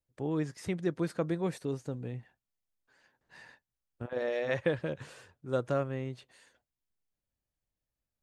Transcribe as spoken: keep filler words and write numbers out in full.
Pois, que sempre depois fica bem gostoso também. É, exatamente.